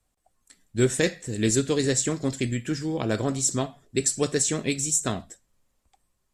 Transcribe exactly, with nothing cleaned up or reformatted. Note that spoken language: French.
De fait, les autorisations contribuent toujours à l'agrandissement d'exploitations existantes.